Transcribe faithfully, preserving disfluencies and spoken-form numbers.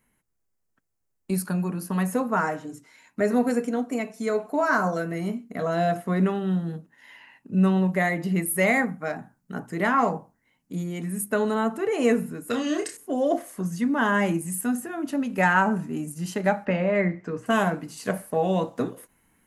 E os cangurus são mais selvagens. Mas uma coisa que não tem aqui é o coala, né? Ela foi num, num lugar de reserva natural e eles estão na natureza. São muito fofos demais e são extremamente amigáveis de chegar perto, sabe? De tirar foto.